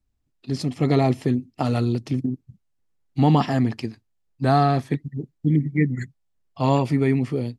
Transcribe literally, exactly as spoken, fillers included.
لسه متفرج على الفيلم على التلفزيون. ماما حامل كده. ده فيلم فيلم جدا. اه، في بيومي فؤاد.